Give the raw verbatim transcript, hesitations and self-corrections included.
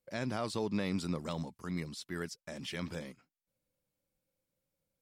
and household names in the realm of premium spirits and champagne.